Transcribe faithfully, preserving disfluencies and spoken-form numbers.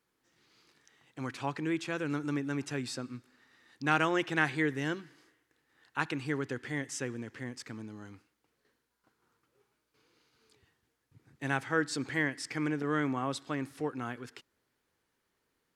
And we're talking to each other, and let me, let me tell you something. Not only can I hear them, I can hear what their parents say when their parents come in the room. And I've heard some parents come into the room while I was playing Fortnite with kids.